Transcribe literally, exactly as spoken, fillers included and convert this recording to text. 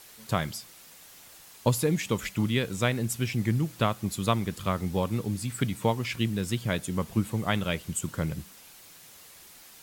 Times. Aus der Impfstoffstudie seien inzwischen genug Daten zusammengetragen worden, um sie für die vorgeschriebene Sicherheitsüberprüfung einreichen zu können.